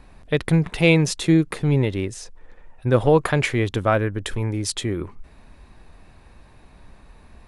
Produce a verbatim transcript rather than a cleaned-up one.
It contains two communities, and the whole country is divided between these two.